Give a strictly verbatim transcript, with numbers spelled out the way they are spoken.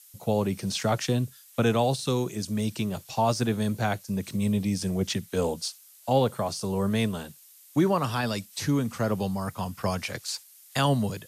quality construction, but it also is making a positive impact in the communities in which it builds, all across the Lower Mainland. We want to highlight two incredible Marcom projects. Elmwood,